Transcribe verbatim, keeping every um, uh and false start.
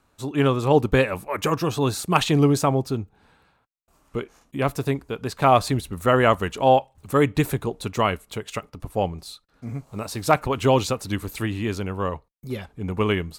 you know, there's a whole debate of, oh, George Russell is smashing Lewis Hamilton. But you have to think that this car seems to be very average or very difficult to drive to extract the performance. Mm-hmm. And that's exactly what George has had to do for three years in a row. Yeah. In the Williams.